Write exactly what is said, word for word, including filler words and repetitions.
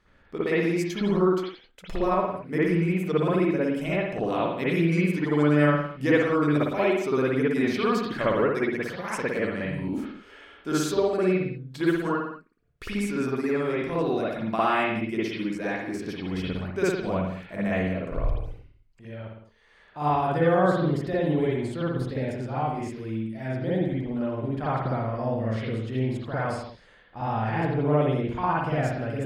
But maybe he's too hurt to pull out. Maybe he needs the money that he can't pull out. Maybe he needs to go in there, get hurt in the fight so that he can get the insurance to cover it, the, the classic M M A move. There's so many different pieces of the M M A puzzle that combine to get you exactly a situation like this one, and now you have a problem. Yeah. Uh, there are some extenuating circumstances, obviously. As many people know, we talked about on all of our shows, James Krause uh, has been running a podcast, and I guess